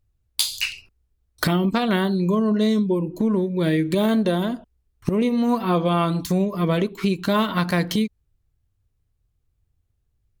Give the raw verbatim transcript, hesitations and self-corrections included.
Kampala nirwo rurembo rukuru rwa Uganda rurimu abantu abarikuhika akaki